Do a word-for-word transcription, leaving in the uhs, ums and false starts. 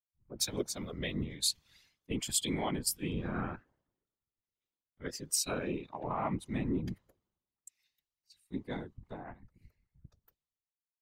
let's have a look at some of the menus. The interesting one is the, uh, I guess it's a alarms menu. So if we go back,